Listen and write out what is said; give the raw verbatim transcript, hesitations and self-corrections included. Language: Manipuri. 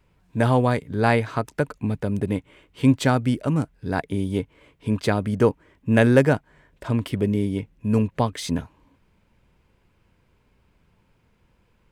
ꯅꯍꯥꯟꯋꯥꯏ ꯂꯥꯏ ꯍꯥꯛꯇꯛ ꯃꯇꯝꯗꯅꯦ ꯍꯤꯡꯆꯥꯕꯤ ꯑꯃ ꯂꯥꯛꯑꯦꯌꯦ ꯍꯤꯡꯆꯥꯕꯤꯗꯣ ꯅꯜꯂꯒ ꯊꯝꯈꯤꯕꯅꯦꯌꯦ ꯅꯨꯡꯄꯥꯛꯁꯤꯅ꯫